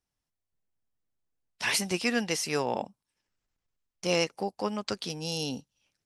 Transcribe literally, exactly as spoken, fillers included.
対戦できるんですよ。で、高校の時に、